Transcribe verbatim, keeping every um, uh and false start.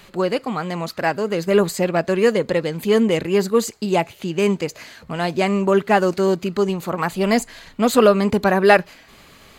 puede, como han demostrado desde el Observatorio de Prevención de Riesgos y Accidentes. Bueno, ya han volcado todo tipo de informaciones, no solamente para hablar